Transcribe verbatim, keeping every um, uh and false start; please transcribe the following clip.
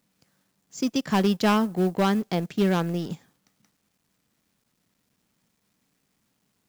Siti Khalijah Gu Juan and P Ramlee